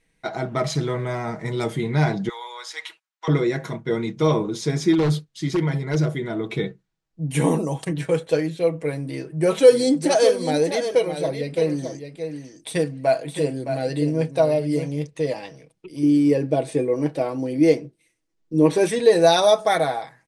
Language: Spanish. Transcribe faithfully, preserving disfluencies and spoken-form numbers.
a- al Barcelona en la final. Yo ese equipo lo veía campeón y todo. ¿Usted sí, los, sí se imagina esa final o qué? Yo no, yo estoy sorprendido. Yo soy Yo hincha del soy hincha Madrid, del pero Madrid, sabía que pero el, sabía que el, que el, Ba- que que el, el Ba- Madrid que no el estaba Madrid no bien es... este año y el Barcelona estaba muy bien. No sé si le daba para,